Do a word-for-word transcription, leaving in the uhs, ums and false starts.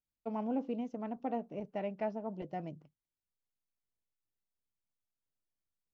tomamos los fines de semana para estar en casa completamente.